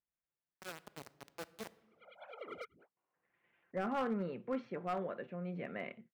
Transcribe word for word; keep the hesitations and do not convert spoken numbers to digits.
然后你不喜欢我的兄弟姐妹，